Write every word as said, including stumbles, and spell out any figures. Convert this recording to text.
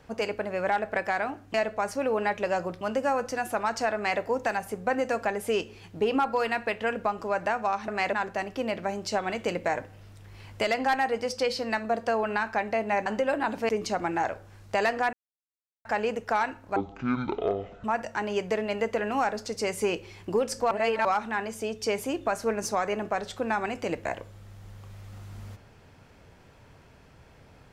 తెలిపిన వివరాల ప్రకారం ఆరు పశువులు ఉన్నట్లుగా ముందుగా వచ్చిన సమాచారం మేరకు తన సిబ్బందితో కలిసి భీమాబోయిన పెట్రోల్ బంక్ వద్ద వాహనం మేరకు తనిఖీ నిర్వహించామని తెలిపారు. తెలంగాణ రిజిస్ట్రేషన్ నంబర్తో ఉన్న కంటైనర్ అందులో నలభైంచామన్నారు. తెలంగాణ ఖలీద్ ఖాన్ మద్ అనే ఇద్దరు నిందితులను అరెస్టు చేసి గూడ్స్ క్వారీల వాహనాన్ని సీజ్ చేసి పశువులను స్వాధీనం పరుచుకున్నామని తెలిపారు.